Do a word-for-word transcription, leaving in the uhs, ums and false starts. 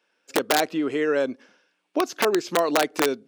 Let's get back to you here. And what's Kirby Smart like to